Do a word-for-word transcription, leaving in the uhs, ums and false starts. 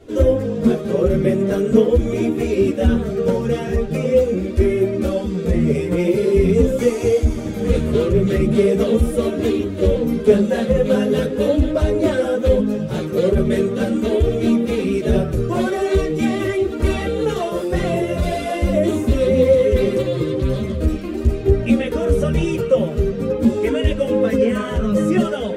Atormentando mi vida por alguien que no merece. Mejor me quedo solito que andar mal acompañado. Atormentando mi vida por alguien que no merece. Y mejor solito que mal acompañado, ¿sí o no?